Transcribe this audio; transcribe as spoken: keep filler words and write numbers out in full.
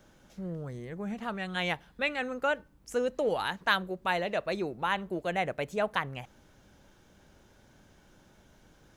โอ้ยกูให้ทำยังไงอะไม่งั้นมึงก็ซื้อตั๋วตามกูไปแล้วเดี๋ยวไปอยู่บ้านกูก็ได้เดี๋ยวไปเที่ยวกันไง